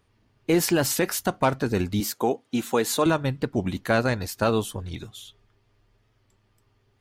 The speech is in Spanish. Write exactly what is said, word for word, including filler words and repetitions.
Es la sexta parte del disco y fue solamente publicada en Estados Unidos.